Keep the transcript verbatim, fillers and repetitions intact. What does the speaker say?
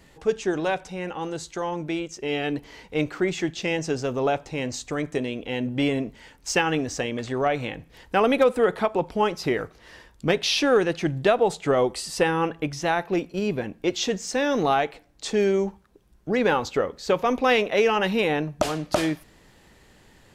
Put your left hand on the strong beats and increase your chances of the left hand strengthening and being sounding the same as your right hand. Now let me go through a couple of points here. Make sure that your double strokes sound exactly even. It should sound like two rebound strokes. So if I'm playing eight on a hand, one, two,